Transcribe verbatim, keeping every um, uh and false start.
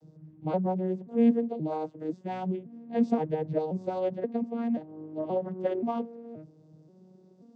My brother is grieving the loss of his family inside that jail in solitary confinement for over ten months.